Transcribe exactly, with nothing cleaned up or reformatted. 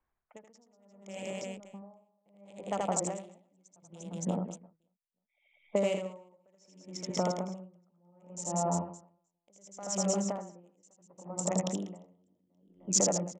Creo que solamente como etapas de la vida y está bien, es normal. Pero, pero sí disfrutaba también como esa, ese espacio mental de estar un poco más tranquila y solamente